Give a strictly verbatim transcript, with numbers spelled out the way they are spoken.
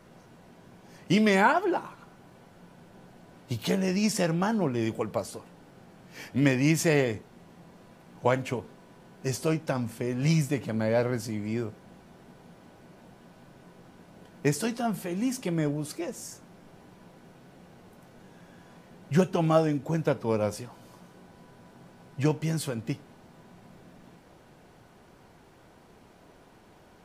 Y me habla. ¿Y qué le dice, hermano? Le dijo el pastor. Me dice, Juancho, estoy tan feliz de que me haya recibido. Estoy tan feliz que me busques. Yo he tomado en cuenta tu oración. Yo pienso en ti.